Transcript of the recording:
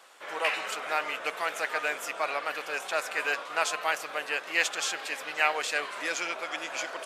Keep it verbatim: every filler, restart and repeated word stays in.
Pół roku przed nami do końca kadencji parlamentu to jest czas, kiedy nasze państwo będzie jeszcze szybciej zmieniało się. Wierzę, że te wyniki się